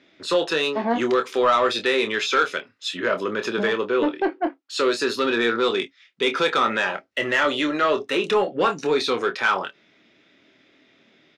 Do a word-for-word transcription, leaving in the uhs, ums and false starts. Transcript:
consulting, uh-huh. you work four hours a day and you're surfing, so you have limited availability. So it says limited availability. They click on that, and now you know they don't want voiceover talent.